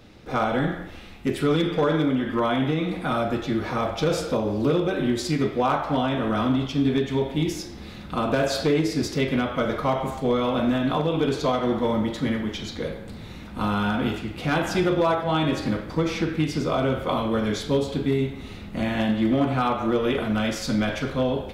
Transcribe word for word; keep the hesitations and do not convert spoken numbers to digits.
pattern. It's really important that when you're grinding uh, that you have just a little bit, you see the black line around each individual piece. Uh, that space is taken up by the copper foil, and then a little bit of solder will go in between it, which is good. Uh, if you can't see the black line, it's going to push your pieces out of uh, where they're supposed to be, and you won't have really a nice symmetrical